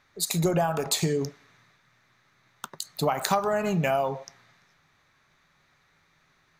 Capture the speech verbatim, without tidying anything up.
This could go down to two. Do I cover any? No.